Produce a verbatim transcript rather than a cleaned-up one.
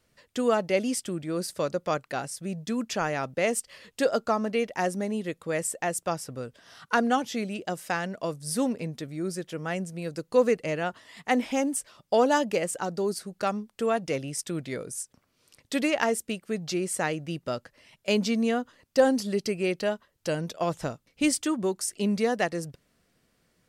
to our Delhi studios for the podcast. We do try our best to accommodate as many requests as possible. I'm not really a fan of Zoom interviews. It reminds me of the COVID era, and hence all our guests are those who come to our Delhi studios. Today I speak with J. Sai Deepak, engineer turned litigator turned author. His two books, India, that is